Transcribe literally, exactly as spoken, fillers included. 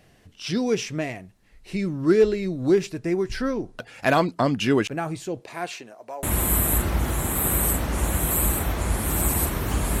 Jewish man. He really wished that they were true. And I'm I'm Jewish. But now he's so passionate about